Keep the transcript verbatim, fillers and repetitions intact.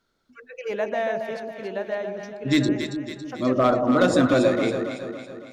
के लिए अलग है, फेसबुक के लिए अलग है, यूट्यूब के लिए अलग है। जी जी जी जी मैं बता रहा हूँ, बड़ा सिंपल है।